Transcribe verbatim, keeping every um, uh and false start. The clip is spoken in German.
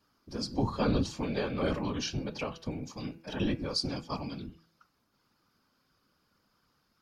Das Buch handelt von der neurologischen Betrachtung von religiösen Erfahrungen.